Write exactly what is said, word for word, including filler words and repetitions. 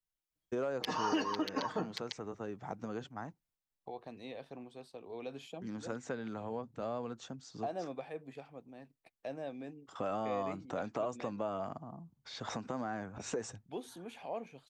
ايه رأيك في اخر مسلسل ده؟ طيب حد ما جاش معاك؟ هو كان ايه اخر مسلسل؟ واولاد الشمس ده. المسلسل اللي هو بتاع ولاد شمس انا ما بالظبط. بحبش احمد مالك، انا من خ... اه انت كارهي انت احمد اصلا مالك. بقى شخصنتها معايا اساسا. بص، مش حوار